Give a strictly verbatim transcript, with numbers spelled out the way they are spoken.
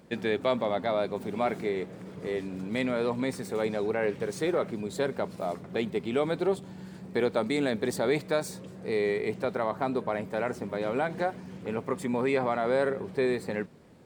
El presidente de Pampa me acaba de confirmar que en menos de dos meses se va a inaugurar el tercero, aquí muy cerca, a veinte kilómetros, pero también la empresa Vestas eh, está trabajando para instalarse en Bahía Blanca. En los próximos días van a ver ustedes en el